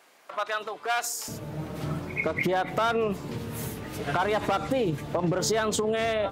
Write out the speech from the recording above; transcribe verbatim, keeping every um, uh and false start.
Dapatkan tugas kegiatan karya bakti pembersihan sungai